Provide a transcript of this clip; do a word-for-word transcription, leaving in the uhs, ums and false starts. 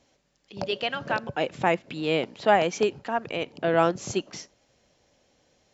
they cannot come at five P_M so I said come at around six